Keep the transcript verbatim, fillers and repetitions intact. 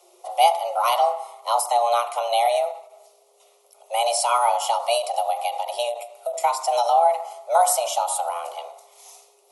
Bit and bridle, else they will not come near you. Many sorrows shall be to the wicked, but he who trusts in the Lord, mercy shall surround him.